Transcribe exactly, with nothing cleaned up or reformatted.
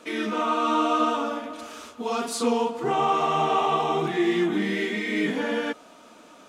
What so proudly we hail.